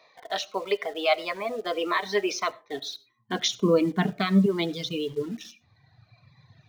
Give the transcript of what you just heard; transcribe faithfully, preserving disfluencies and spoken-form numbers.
es publica diàriament de dimarts a dissabtes, excloent per tant diumenges i dilluns.